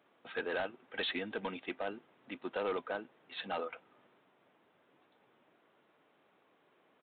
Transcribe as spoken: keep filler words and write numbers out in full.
federal, presidente municipal, diputado local y senador.